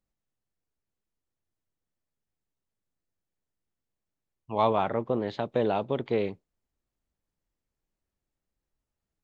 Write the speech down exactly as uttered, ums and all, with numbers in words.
O a barro con esa pelada porque